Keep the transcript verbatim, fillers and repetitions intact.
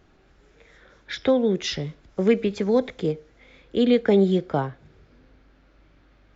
что лучше выпить водки или коньяка